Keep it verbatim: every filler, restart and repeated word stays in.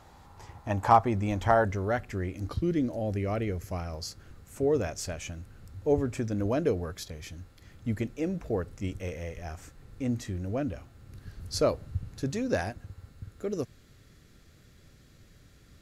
and copied the entire directory, including all the audio files for that session, over to the Nuendo workstation, you can import the A A F into Nuendo. So, to do that, go to the